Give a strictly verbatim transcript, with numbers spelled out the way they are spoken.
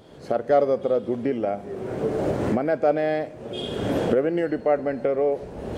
ಸರ್ಕಾರದ ಹತ್ರ ದುಡ್ಡಿಲ್ಲ. ಮೊನ್ನೆ ತಾನೇ ರೆವಿನ್ಯೂ ಡಿಪಾರ್ಟ್ಮೆಂಟರು